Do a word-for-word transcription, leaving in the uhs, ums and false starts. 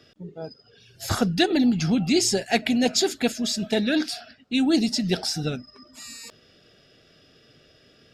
Txeddem lmeǧhud-is akken ad tefk afus n tallelt i wid i tt-id-iqesden.